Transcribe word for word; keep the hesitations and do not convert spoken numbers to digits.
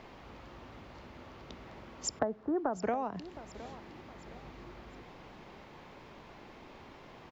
спасибо бро